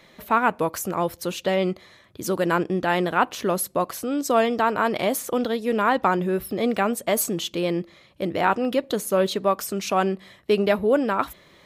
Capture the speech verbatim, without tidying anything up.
Fahrradboxen aufzustellen. Die sogenannten Dein-Rad-Schloss-Boxen sollen dann an Ess- und Regionalbahnhöfen in ganz Essen stehen. In Werden gibt es solche Boxen schon. Wegen der hohen Nachfrage